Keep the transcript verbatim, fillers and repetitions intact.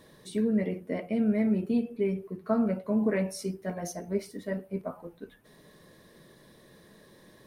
juuniorite M M-i tiitli, kuid kanget konkurentsi talle seal võistlusel ei pakutud.